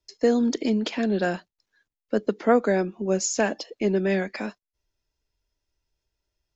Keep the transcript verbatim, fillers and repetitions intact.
Filmed in Canada, but the program was set in America.